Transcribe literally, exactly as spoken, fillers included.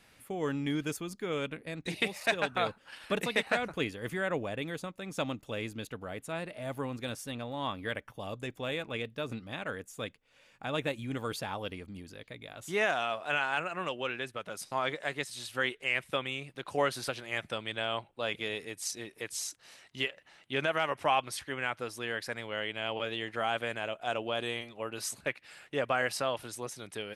four knew this was good, and people yeah. still do. But it's like yeah. a crowd pleaser. If you're at a wedding or something, someone plays Mister Brightside, everyone's going to sing along. You're at a club, they play it. Like, it doesn't matter. It's like, I like that universality of music, I guess. Yeah, and I, I don't know what it is about that song. I, I guess it's just very anthem-y. The chorus is such an anthem, you know? Like, it, it's, it, it's, yeah, you'll never have a problem screaming out those lyrics anywhere, you know? Whether you're driving at a, at a wedding or just, like, yeah, by yourself, just listening to it.